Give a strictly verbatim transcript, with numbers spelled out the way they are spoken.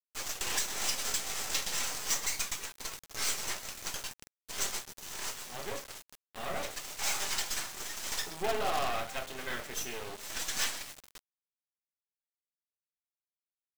Voila, Captain America shield.